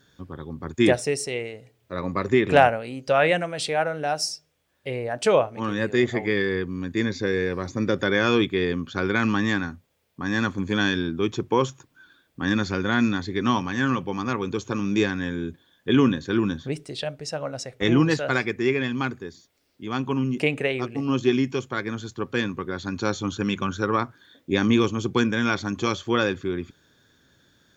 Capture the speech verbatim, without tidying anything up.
¿no? Para compartir. Te haces, eh, para compartir. Claro, y todavía no me llegaron las eh, anchoas. Bueno, ya te dije Raúl. que me tienes eh, bastante atareado y que saldrán mañana. Mañana funciona el Deutsche Post, mañana saldrán, así que no, mañana no lo puedo mandar, porque entonces están un día en el... El lunes, el lunes. ¿Viste? Ya empieza con las excusas. El lunes para que te lleguen el martes. Y van con, un, Qué increíble. Van con unos hielitos para que no se estropeen, porque las anchoas son semiconserva y, amigos, no se pueden tener las anchoas fuera del frigorífico.